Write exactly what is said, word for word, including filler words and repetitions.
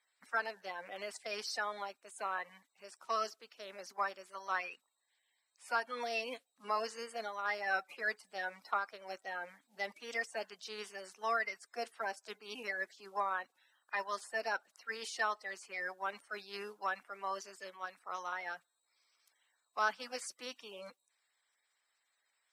in front of them, and his face shone like the sun. His clothes became as white as the light. Suddenly, Moses and Elijah appeared to them, talking with them. Then Peter said to Jesus, "Lord, it's good for us to be here if you want. I will set up three shelters here, one for you, one for Moses, and one for Elijah." While he was speaking,